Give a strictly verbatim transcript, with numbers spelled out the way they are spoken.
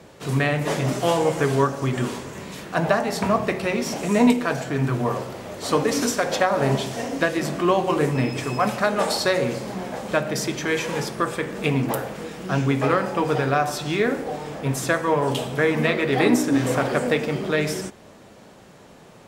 to men in all of the work we do. And that is not the case in any country in the world. So this is a challenge that is global in nature. One cannot say that the situation is perfect anywhere. And we've learned over the last year in several very negative incidents that have taken place